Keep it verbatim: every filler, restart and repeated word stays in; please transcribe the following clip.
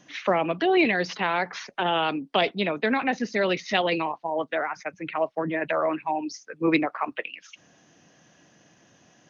from a billionaire's tax, um, but you know they're not necessarily selling off all of their assets in California, their own homes, moving their companies.